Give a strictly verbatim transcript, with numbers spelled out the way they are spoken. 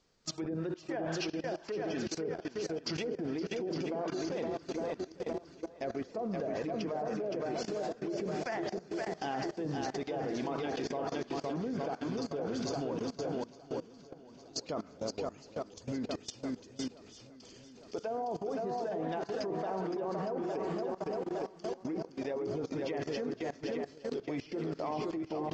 within the church, traditionally talks about sin. Every Sunday, we confess our sins together. You might notice I've noticed I moved that from the service this morning. It's come, don't worry. Just moved it, moved it. But there are voices saying that's profoundly unhealthy. Recently there was a suggestion that we shouldn't ask people